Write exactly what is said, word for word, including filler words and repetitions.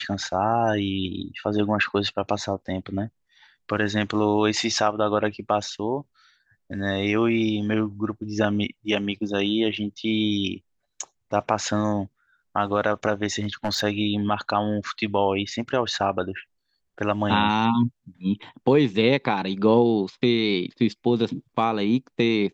descansar e fazer algumas coisas para passar o tempo, né? Por exemplo, esse sábado agora que passou, né? Eu e meu grupo de, ami- de amigos aí, a gente tá passando agora para ver se a gente consegue marcar um futebol aí, sempre aos sábados, pela manhã. Ah, sim. Pois é, cara, igual você, sua esposa fala aí que você